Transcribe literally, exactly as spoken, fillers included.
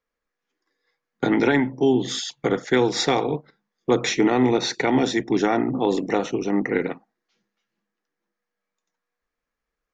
Prendrà impuls per fer el salt flexionant les cames i posant els braços enrere.